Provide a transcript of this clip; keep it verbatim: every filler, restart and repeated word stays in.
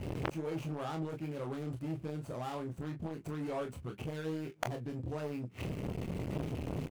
situation where I'm looking at a Rams defense allowing three point three yards per carry, had been playing